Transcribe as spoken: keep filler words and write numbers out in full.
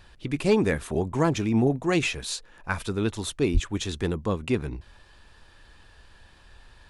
He became therefore gradually more gracious after the little speech which has been above given.